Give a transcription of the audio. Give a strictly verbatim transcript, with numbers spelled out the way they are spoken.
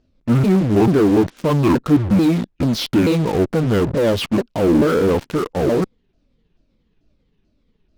Do you wonder what fun there could be in staying open their basket hour after hour?